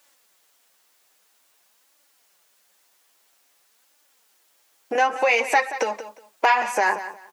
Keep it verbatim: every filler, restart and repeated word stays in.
No fue exacto. Pasa.